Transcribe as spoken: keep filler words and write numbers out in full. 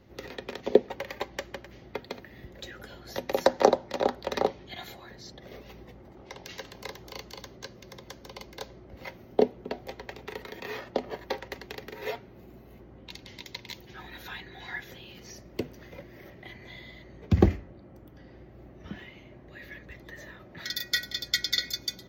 Two ghosts in a forest. I want to find more of these. And then my boyfriend picked this out.